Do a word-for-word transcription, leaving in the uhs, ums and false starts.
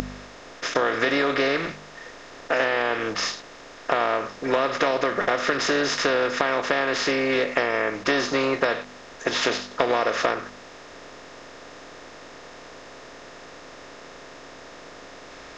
for a video game, and uh, loved all the references to Final Fantasy and Disney. That it's just a lot of fun.